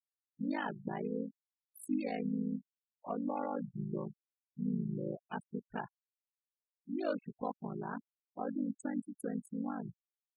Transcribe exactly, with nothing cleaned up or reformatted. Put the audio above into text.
ní àgbáyé tí ẹni ọlọ́rọ̀ jùlọ ní ilẹ̀ Áfíríkà. Ní oṣù kọkànlá ọdún twenty twenty-one,